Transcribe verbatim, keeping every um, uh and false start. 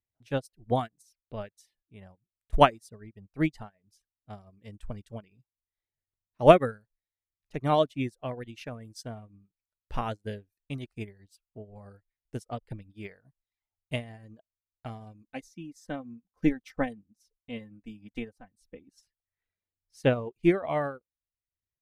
just once, but, you know, twice or even three times um, in twenty twenty. However, technology is already showing some positive indicators for this upcoming year. And um, I see some clear trends in the data science space. So here are